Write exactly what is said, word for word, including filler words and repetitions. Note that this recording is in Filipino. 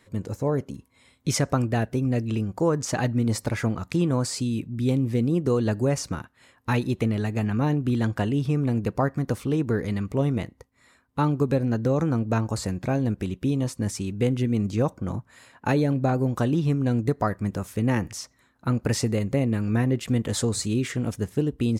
Authority. Isa pang dating naglingkod sa Administrasyong Aquino, si Bienvenido Laguesma, ay itinalaga naman bilang kalihim ng Department of Labor and Employment. Ang gobernador ng Bangko Sentral ng Pilipinas na si Benjamin Diokno ay ang bagong kalihim ng Department of Finance. Ang presidente ng Management Association of the Philippines